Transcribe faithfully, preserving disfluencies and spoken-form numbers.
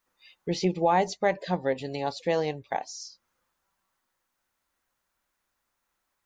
Received widespread coverage in the Australian press.